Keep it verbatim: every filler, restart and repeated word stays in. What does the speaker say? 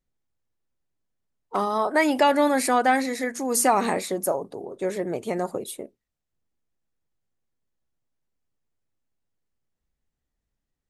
哦，那你高中的时候当时是住校还是走读？就是每天都回去？